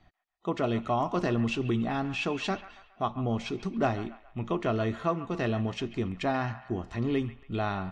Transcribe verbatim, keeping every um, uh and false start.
Câu trả lời có có thể là một sự bình an sâu sắc hoặc một sự thúc đẩy. Một câu trả lời không có thể là một sự kiểm tra của Thánh Linh, là